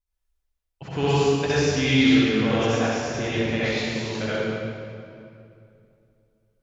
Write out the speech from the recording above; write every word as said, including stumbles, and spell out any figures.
Of course, this usually requires S S D and H D source code.